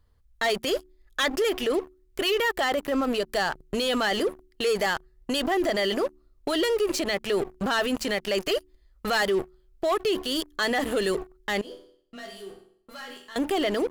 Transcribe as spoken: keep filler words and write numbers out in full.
అయితే, అథ్లెట్లు క్రీడా కార్యక్రమం యొక్క నియమాలు లేదా నిబంధనలను ఉల్లంఘించినట్లు భావించినట్లయితే, వారు పోటీకి అనర్హులు అని మరియు వారి అంకెలను